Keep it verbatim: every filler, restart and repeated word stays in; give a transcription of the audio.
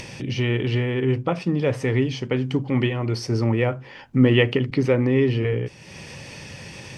J'ai j'ai pas fini la série, je sais pas du tout combien de saisons il y a, mais il y a quelques années, j'ai